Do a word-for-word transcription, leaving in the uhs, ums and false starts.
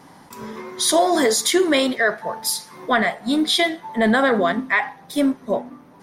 Seoul has two main airports, one at Incheon and another one at Gimpo.